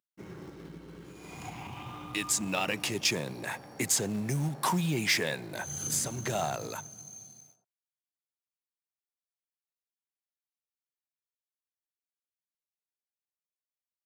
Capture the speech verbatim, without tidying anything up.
It's not a kitchen. It's a new creation. Samgal.